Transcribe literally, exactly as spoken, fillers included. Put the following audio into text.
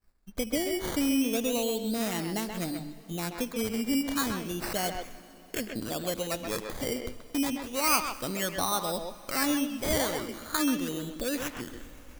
The very same little old man met him, not greeting him kindly, said, "Give me a little of your coke and a drop from your bottle, for I am very hungry and thirsty."